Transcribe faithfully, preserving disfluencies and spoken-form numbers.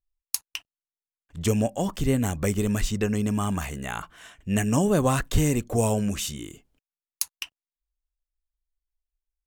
Jomo okire namba igĩrĩ macindano-inĩ ma mahenya na nowe wa kerĩ kwao mũciĩ.